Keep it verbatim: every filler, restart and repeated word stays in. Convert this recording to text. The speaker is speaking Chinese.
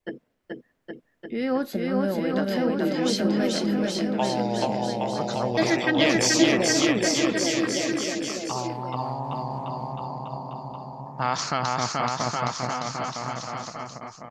鱼油怎么没有味道？它有一点腥味腥味腥味腥味，但是它没有气味。啊哈哈哈哈哈哈哈哈哈！